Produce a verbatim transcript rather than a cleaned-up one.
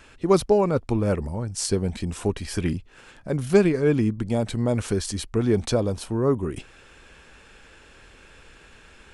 He was born at Palermo in seventeen forty-three and very early began to manifest his brilliant talents for roguery.